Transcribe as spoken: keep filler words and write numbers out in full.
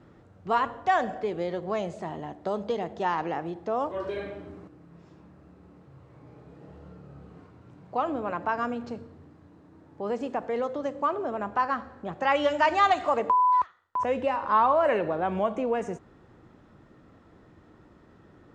Bastante vergüenza la tontera que habla, ¿visto? Corte. ¿Cuándo me van a pagar, Miche? Pobrecita pelotude, ¿cuándo me van a pagar? Me has traído engañada, hijo de p***. ¿Sabe qué? Ahora le voy a dar motivo ese.